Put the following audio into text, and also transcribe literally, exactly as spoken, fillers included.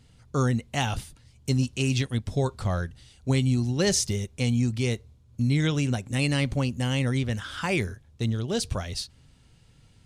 or an F in the agent report card when you list it and you get nearly like ninety-nine point nine or even higher than your list price.